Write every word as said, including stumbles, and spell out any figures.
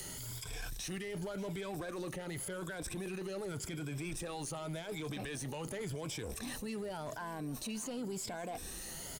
Two-day Bloodmobile, Red Willow County Fairgrounds Community Building. Let's get to the details on that. You'll be busy both days, won't you? We will. Um, Tuesday, we start at